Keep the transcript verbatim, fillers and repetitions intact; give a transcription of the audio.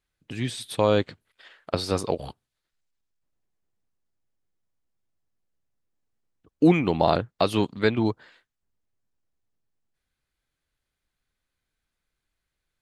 süßes Zeug. Also das ist auch unnormal. Also wenn du,